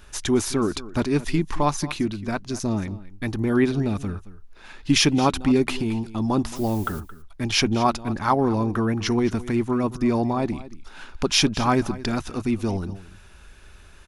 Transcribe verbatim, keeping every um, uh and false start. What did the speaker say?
to assert that if he prosecuted that design and married another, he should not be a king a month longer, and should not an hour longer enjoy the favor of the Almighty, but should die the death of a villain.